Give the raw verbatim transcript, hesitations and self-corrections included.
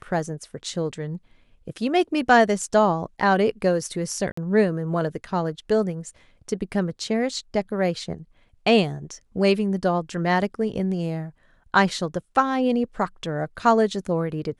presents for children. If you make me buy this doll, out it goes to a certain room in one of the college buildings to become a cherished decoration. And, waving the doll dramatically in the air, I shall defy any proctor or college authority to